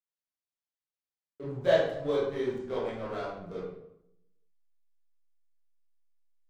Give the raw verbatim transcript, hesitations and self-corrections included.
That's what is going around the